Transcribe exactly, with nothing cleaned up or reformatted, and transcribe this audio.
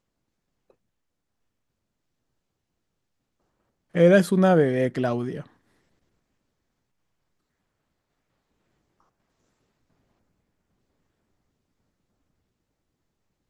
Eres una bebé, Claudia.